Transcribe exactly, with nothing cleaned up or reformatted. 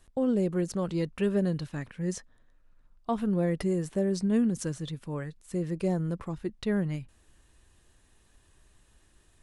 All labour is not yet driven into factories. Often where it is, there is no necessity for it, save again the profit tyranny.